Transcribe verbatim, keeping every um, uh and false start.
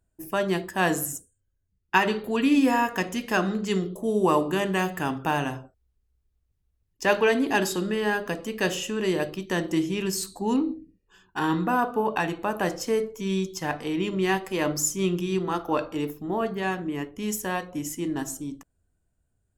kufanya kazi. Alikulia katika mji mkuu wa Uganda, Kampala. Kyagulanyi alisomea katika shule ya Kitante Hill School ambapo alipata cheti cha elimu yake ya msingi mwaka wa elfu moja mia tisa tisini na sita.